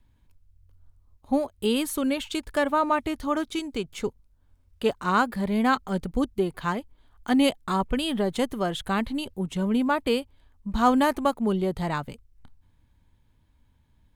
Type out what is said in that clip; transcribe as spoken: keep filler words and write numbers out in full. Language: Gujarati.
હું એ સુનિશ્ચિત કરવા માટે થોડો ચિંતિત છું કે આ ઘરેણાં અદભૂત દેખાય અને આપણી રજત વર્ષગાંઠની ઉજવણી માટે ભાવનાત્મક મૂલ્ય ધરાવે.